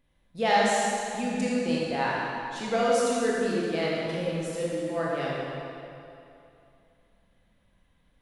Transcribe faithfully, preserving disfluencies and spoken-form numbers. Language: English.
Yes, you do think that. She rose to her feet again, and King stood before him.